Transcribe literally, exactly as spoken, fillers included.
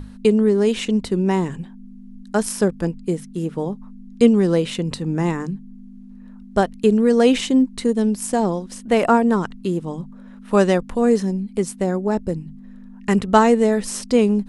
In relation to man, a serpent is evil in relation to man, but in relation to themselves they are not evil, for their poison is their weapon, and by their sting